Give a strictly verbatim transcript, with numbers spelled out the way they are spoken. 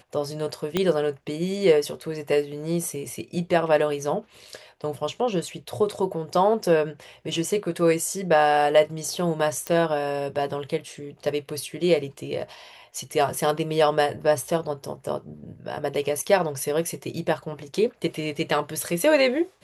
dans une autre ville, dans un autre pays, heu, surtout aux États-Unis, c'est c'est hyper valorisant. Donc franchement, je suis trop, trop contente, hem, mais je sais que toi aussi, bah, l'admission au master, heu, bah, dans lequel tu avais postulé, elle était, heu, c'était un c'est un des meilleurs ma masters dans dans dans à Madagascar, donc c'est vrai que c'était hyper compliqué. Tu étais tu étais un peu stressée au début?